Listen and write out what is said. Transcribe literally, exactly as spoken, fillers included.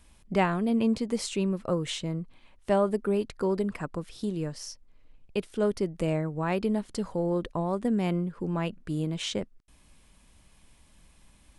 Down and into the stream of ocean fell the great golden cup of Helios. It floated there wide enough to hold all the men who might be in a ship.